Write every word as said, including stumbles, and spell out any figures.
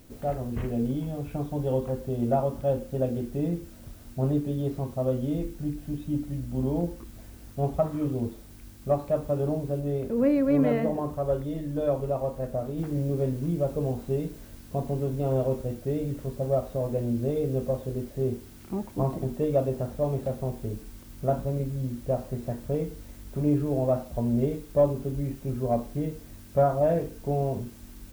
Dans la ligne, chanson des retraités, la retraite c'est la gaieté, on est payé sans travailler, plus de soucis, plus de boulot, on traduit aux autres. Lorsqu'après de longues années, oui, oui, on mais... a durement travaillé, l'heure de la retraite arrive, une nouvelle vie va commencer. Quand on devient un retraité, il faut savoir s'organiser, ne pas se laisser encompter, garder sa forme et sa santé. L'après-midi, car c'est sacré, tous les jours on va se promener, pas d'autobus, toujours à pied, paraît qu'on